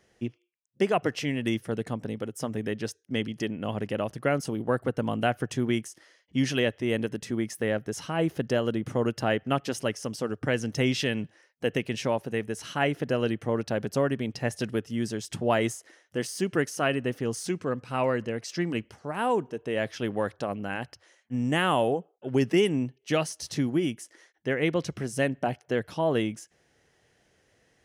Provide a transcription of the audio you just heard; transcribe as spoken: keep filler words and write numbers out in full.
big opportunity for the company, but it's something they just maybe didn't know how to get off the ground. So we work with them on that for two weeks. Usually at the end of the two weeks, they have this high fidelity prototype, not just like some sort of presentation that they can show off, but they have this high fidelity prototype. It's already been tested with users twice. They're super excited. They feel super empowered. They're extremely proud that they actually worked on that. Now, within just two weeks, they're able to present back to their colleagues